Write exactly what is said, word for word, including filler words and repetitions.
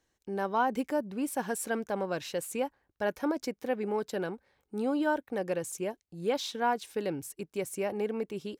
नवाधिकद्विसहस्रं तमवर्षस्य प्रथमचित्रविमोचनं न्यूयार्क् नगरस्य यश राज फिल्म्स् इत्यस्य निर्मितिः।